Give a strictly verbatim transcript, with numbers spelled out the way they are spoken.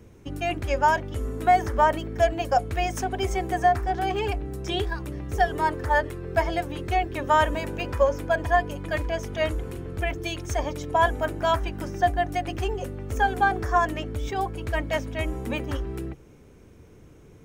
Weekend के वार की मेजबानी करने का बेसब्री से इंतजार कर रहे हैं। जी हाँ, सलमान खान पहले वीकेंड के वार में बिग बॉस पंद्रह के कंटेस्टेंट प्रतीक सहजपाल पर काफी गुस्सा करते दिखेंगे। सलमान खान ने शो की कंटेस्टेंट विधि